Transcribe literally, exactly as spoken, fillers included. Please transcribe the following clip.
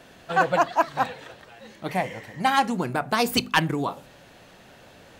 โอเคโอเคหน้าดูเหมือนแบบได้สิบอันรัว